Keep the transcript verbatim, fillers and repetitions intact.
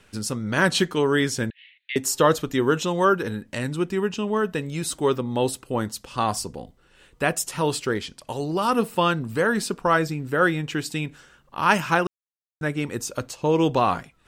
and some magical reason it starts with the original word and it ends with the original word, then you score the most points possible. That's Telestrations. A lot of fun, very surprising, very interesting. I highly recommend that game. It's a total buy.